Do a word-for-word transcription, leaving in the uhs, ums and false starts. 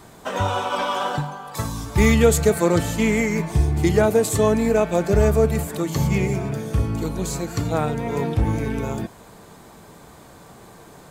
Ήλιος και βροχή, χιλιάδες όνειρα παντρεύω τη φτωχή κι εγώ σε χάνω.